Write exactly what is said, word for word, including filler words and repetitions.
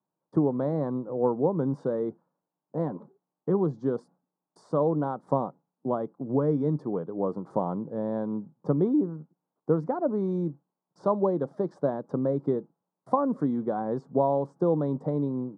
to a man or woman say, man, it was just so not fun. Like, way into it, it wasn't fun. And to me, there's got to be some way to fix that to make it fun for you guys while still maintaining